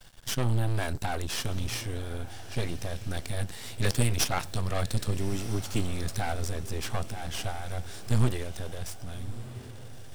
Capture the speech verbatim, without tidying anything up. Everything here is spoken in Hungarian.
és olyan mentálisan is segített neked, illetve én is láttam rajtad, hogy úgy, úgy kinyíltál az edzés hatására. De hogy élted ezt meg?